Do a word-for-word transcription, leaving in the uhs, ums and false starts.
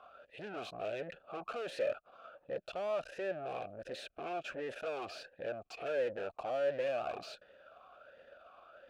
inside of Corsair, a tall, thin man with a sparkly face and terrible cold eyes.